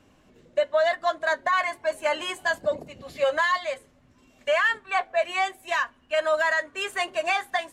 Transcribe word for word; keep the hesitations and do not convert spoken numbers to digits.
de poder contratar especialistas constitucionales de amplia experiencia que nos garanticen que en esta